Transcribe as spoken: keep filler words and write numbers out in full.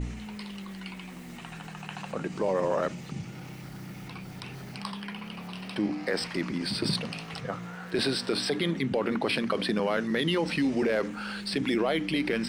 or deploy our app to S A B system. Yeah, this is the second important question comes in. While many of you would have simply right click and